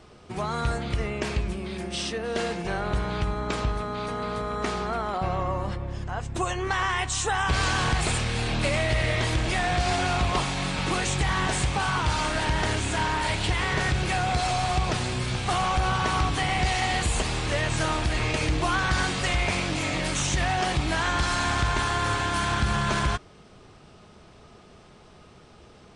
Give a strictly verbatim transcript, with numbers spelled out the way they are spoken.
One thing you should know, I've put my trust in you, pushed as far as I can go. For all this, there's only one thing you should know.